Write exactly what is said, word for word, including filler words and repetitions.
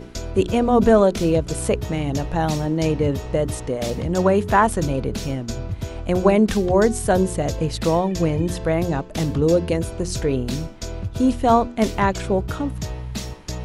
The immobility of the sick man upon a native bedstead in a way fascinated him, and when towards sunset a strong wind sprang up and blew against the stream, he felt an actual comfort